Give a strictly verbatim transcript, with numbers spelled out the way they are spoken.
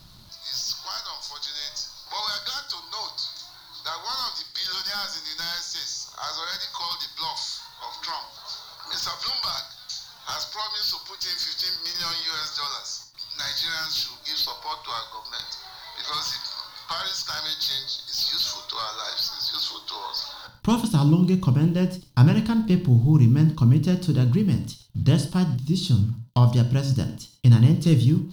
It's quite unfortunate. But we are glad to note that one of the billionaires in the United States has already called the bluff of Trump. Mister Bloomberg has promised to put in fifteen million U S dollars. Nigerians should give support to our government because the Paris climate change is useful to our lives, it's useful to us. Professor Alonge commended American people who remain committed to the agreement despite the decision of their president. In an interview